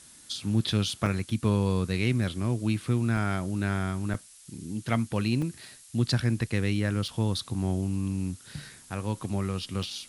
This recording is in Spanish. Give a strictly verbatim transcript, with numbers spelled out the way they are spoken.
muchos para el equipo de gamers, ¿no? Wii fue una, una, una, un trampolín, mucha gente que veía los juegos como un algo como los, los